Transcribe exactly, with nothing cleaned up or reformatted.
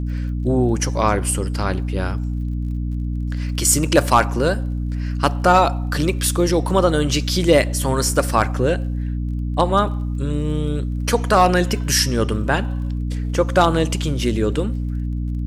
Uuu çok ağır bir soru Talip ya. Kesinlikle farklı. Hatta klinik psikoloji okumadan öncekiyle sonrası da farklı. Ama hmm, çok daha analitik düşünüyordum ben. Çok daha analitik inceliyordum.